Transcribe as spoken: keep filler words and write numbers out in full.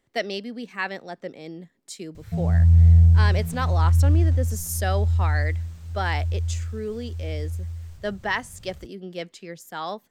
that maybe we haven't let them in to before. Um, it's not lost on me that this is so hard, but it truly is the best gift that you can give to yourself